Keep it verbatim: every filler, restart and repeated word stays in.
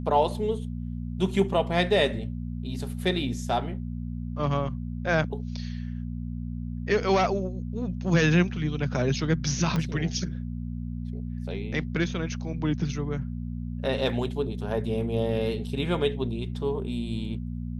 próximos do que o próprio Red Dead. E isso eu fico feliz, sabe? Aham. Uhum. É. Eu, eu, o, o, o Red Dead é muito lindo, né, cara? Esse jogo é bizarro de bonito. Sim. Isso aí... É impressionante como bonito esse jogo é. É, é muito bonito. O Red M é incrivelmente bonito e